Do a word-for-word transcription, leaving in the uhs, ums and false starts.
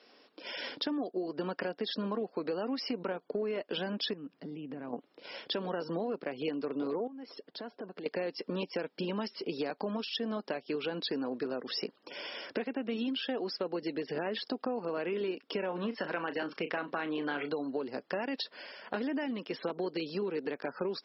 Чаму ў дэмакратычным руху Беларусі бракуе жанчын-лідараў? Чаму размовы пра гендерную роўнасць часта выклікаюць нецярпімасць як у мужчынаў, так і ў жанчынаў у Беларусі? Пра гэта ды іншае ў «Свабодзе без гальштукаў» гаварылі кіраўніца грамадзянскай кампаніі «Наш дом» Вольга Карыч, аглядальнікі «Свабоды» Юрый Дракахруст